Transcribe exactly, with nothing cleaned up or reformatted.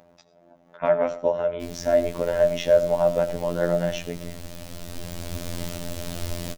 هر وقت با همیم سعی میکنه همیشه از محبت مادرانش بگه.